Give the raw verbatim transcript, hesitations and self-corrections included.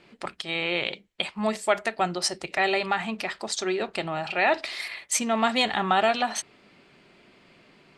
porque es muy fuerte cuando se te cae la imagen que has construido que no es real, sino más bien amar a las